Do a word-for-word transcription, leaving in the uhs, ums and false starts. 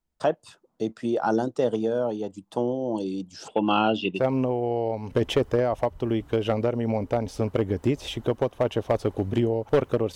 crêpes. Et puis à l'intérieur, il y a du thon et du fromage. Et des... Înseamnă o pecete a faptului că jandarmii montani sunt pregătiți și că pot face față cu brio oricăror